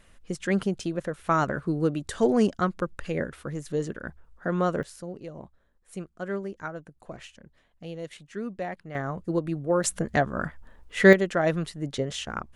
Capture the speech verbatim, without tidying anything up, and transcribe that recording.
his drinking tea with her father, who would be totally unprepared for his visitor. Her mother, so ill, seemed utterly out of the question, and yet if she drew back now, it would be worse than ever. Sure to drive him to the gin shop.